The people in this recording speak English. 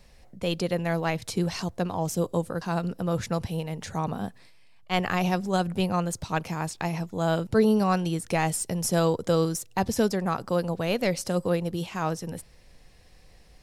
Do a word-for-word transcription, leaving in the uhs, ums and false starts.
they did in their life to help them also overcome emotional pain and trauma. And I have loved being on this podcast. I have loved bringing on these guests. And so those episodes are not going away. They're still going to be housed in this.